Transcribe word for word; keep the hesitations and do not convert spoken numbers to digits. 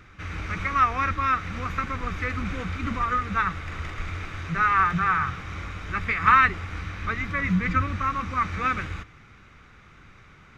naquela hora para mostrar para vocês um pouquinho do barulho da, da, da, da Ferrari, mas infelizmente eu não estava com a câmera.